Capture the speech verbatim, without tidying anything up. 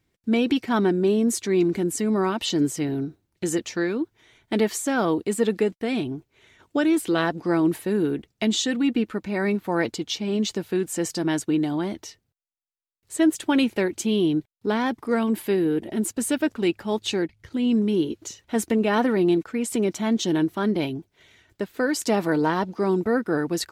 may become a mainstream consumer option soon. Is it true? And if so, is it a good thing? What is lab-grown food, and should we be preparing for it to change the food system as we know it? Since twenty thirteen, lab-grown food, and specifically cultured clean meat, has been gathering increasing attention and funding. The first ever lab-grown burger was